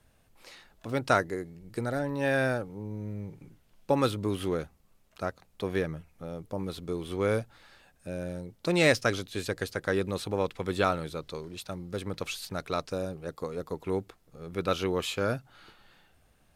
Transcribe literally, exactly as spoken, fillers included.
Powiem tak, generalnie mm, pomysł był zły, tak, to wiemy. Pomysł był zły. To nie jest tak, że to jest jakaś taka jednoosobowa odpowiedzialność za to. Gdzieś tam weźmy to wszyscy na klatę jako, jako klub. Wydarzyło się.